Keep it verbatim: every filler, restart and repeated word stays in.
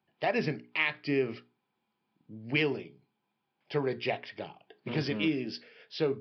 that is an active willing to reject God, because mm-hmm. it is so